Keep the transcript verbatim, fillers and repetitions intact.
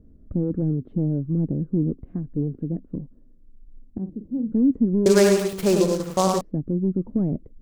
played round the chair of Mother, who looked happy and forgetful. After Temperance had rearranged the table for Father's supper, we were quiet.